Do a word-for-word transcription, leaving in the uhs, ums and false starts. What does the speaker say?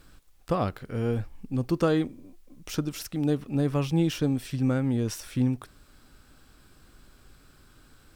Tak, no tutaj przede wszystkim naj, najważniejszym filmem jest film,